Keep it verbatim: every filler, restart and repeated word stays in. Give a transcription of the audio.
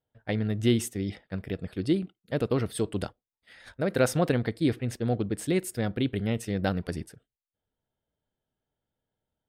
а именно действий конкретных людей, это тоже все туда. Давайте рассмотрим, какие, в принципе, могут быть следствия при принятии данной позиции.